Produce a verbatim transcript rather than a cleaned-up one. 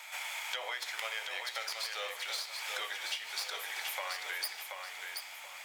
Don't waste your money on the expensive stuff, just go get the cheapest stuff you can find, basically.